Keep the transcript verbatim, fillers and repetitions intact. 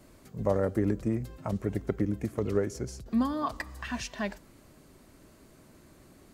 variability, unpredictability for the races. Mark hashtag